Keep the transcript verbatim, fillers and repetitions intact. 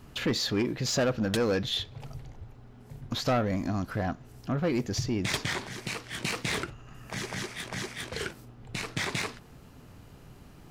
It's pretty sweet. We can set up in the village. I'm starving. Oh crap. I wonder if I can eat the seeds.